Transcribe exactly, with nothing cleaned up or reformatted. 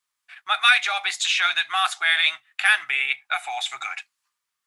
My, my job is to show that mask wearing can be a force for good.